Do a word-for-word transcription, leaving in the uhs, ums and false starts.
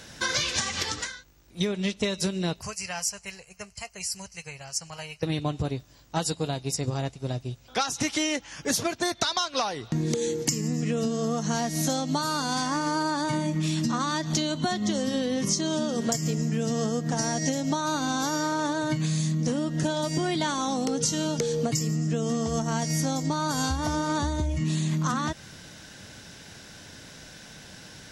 यो नृत्य जुन खोजिरहेछ त्यसले एकदम ठ्याक्कै स्मुथली गइरहेछ मलाई एकदमै मन पर्यो आजको लागि चाहिँ भरातीको लागि कास्कीकी स्मृति तामाङलाई तिम्रो हाँसोमा आट बटुल्छु म तिम्रो काँधमा दुःख बुलाउँछु म तिम्रो हाँसोमा